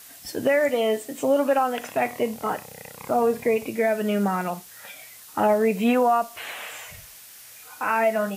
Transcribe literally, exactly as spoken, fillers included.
So there it is. It's a little bit unexpected, but it's always great to grab a new model. Uh, review up, I don't